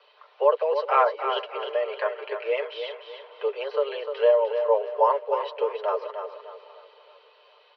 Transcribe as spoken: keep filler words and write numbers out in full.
Portals are used in many computer games to instantly travel from one place to another.